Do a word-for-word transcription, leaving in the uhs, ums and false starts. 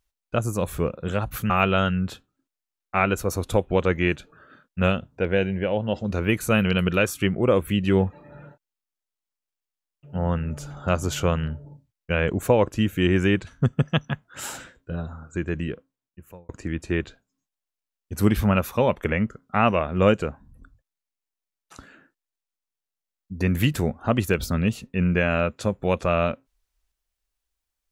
Das ist auch für Rapfnaland, alles was auf Topwater geht. Ne? Da werden wir auch noch unterwegs sein, entweder mit Livestream oder auf Video. Und das ist schon geil. U V-aktiv, wie ihr hier seht. Da seht ihr die U V-Aktivität. Jetzt wurde ich von meiner Frau abgelenkt. Aber, Leute, den Vito habe ich selbst noch nicht in der Topwater